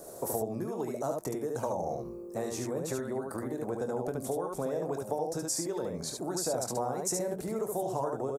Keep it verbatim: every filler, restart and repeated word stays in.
whole newly updated home. As you enter, you're greeted with an open floor plan with vaulted ceilings, recessed lights, and beautiful hardwood